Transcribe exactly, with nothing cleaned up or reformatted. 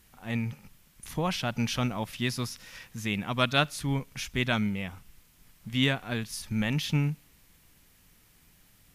einen Vorschatten schon auf Jesus sehen, aber dazu später mehr. Wir als Menschen